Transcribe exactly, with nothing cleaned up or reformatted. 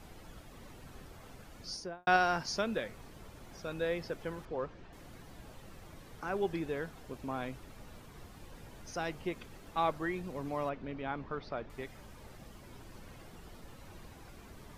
Uh, Sunday, Sunday, September fourth, I will be there with my sidekick Aubrey, or more like maybe I'm her sidekick.